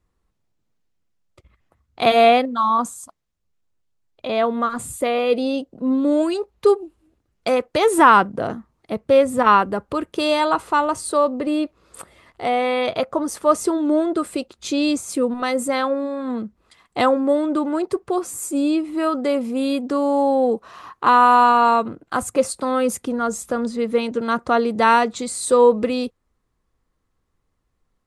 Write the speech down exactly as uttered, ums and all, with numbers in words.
É, nossa, é uma série muito é, pesada. É pesada, porque ela fala sobre. É, é como se fosse um mundo fictício, mas é um, é um mundo muito possível devido a- às questões que nós estamos vivendo na atualidade sobre.